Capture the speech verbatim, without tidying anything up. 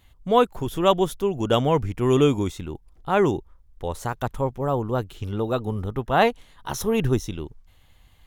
মই খুচুৰা বস্তুৰ গুদামৰ ভিতৰলৈ গৈছিলো আৰু পচা কাঠৰ পৰা ওলোৱা ঘিণ লগা গোন্ধটো পাই আচৰিত হৈছিলোঁ।